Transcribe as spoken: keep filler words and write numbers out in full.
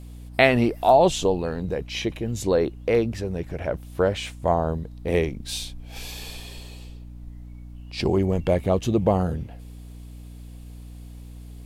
And he also learned that chickens lay eggs and they could have fresh farm eggs. Joey went back out to the barn.